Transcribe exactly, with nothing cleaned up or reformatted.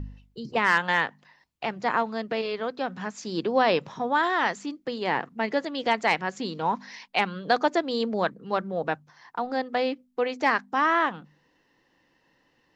อีกอย่างอ่ะแอมจะเอาเงินไปลดหย่อนภาษีด้วยเพราะว่าสิ้นปีอ่ะมันก็จะมีการจ่ายภาษีเนาะแอมแล้วก็จะมีหมวดหมวดหมู่แบบเอาเงินไปบริจาคบ้าง